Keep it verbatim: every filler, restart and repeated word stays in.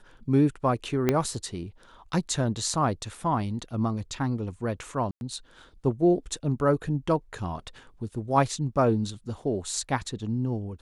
Moved by curiosity, I turned aside to find, among a tangle of red fronds, the warped and broken dog-cart with the whitened bones of the horse scattered and gnawed.